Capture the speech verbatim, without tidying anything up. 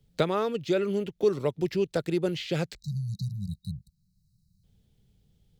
تمام جیلن ہُنٛد کُل رۄقبہٕ چھُ تقریباً شے ہتھ کلومیٹر مرکب۔